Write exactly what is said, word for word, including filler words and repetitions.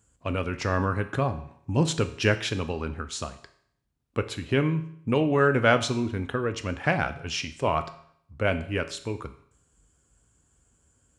Another charmer had come, most objectionable in her sight. But to him no word of absolute encouragement had, as she thought, been yet spoken.